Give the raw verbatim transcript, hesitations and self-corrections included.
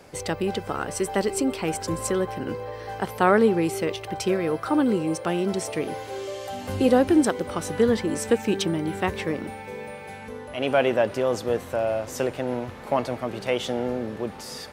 S W device is that it's encased in silicon, a thoroughly researched material commonly used by industry. It opens up the possibilities for future manufacturing. Anybody that deals with uh, silicon quantum computation would